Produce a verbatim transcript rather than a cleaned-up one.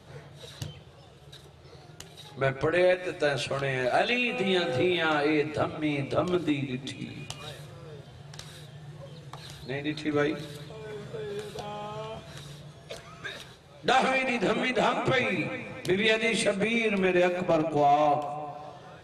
मैं पढ़े ते तैं सुने अली दियां थियां ए धम्मी धमदी डिठी नहीं डिठी भाई दहवीं दी धम्मी धम पई बीबी अदी शबीर मेरे अकबर को आ